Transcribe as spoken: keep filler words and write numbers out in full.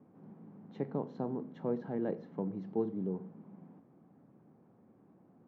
Check out some choice highlights from his post below.